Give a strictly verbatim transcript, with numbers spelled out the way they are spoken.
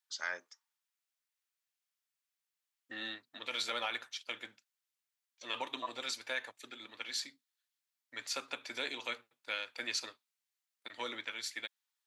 ساعات. امم مدرس زمان عليه كان شاطر جدا. انا برضو المدرس بتاعي كان فضل مدرسي من ستة ابتدائي لغايه تانية سنه، كان هو اللي بيدرس لي ده.